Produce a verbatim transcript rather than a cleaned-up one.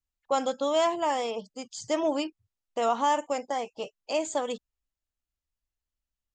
Cuando tú veas la de Stitch the Movie, te vas a dar cuenta de que esa original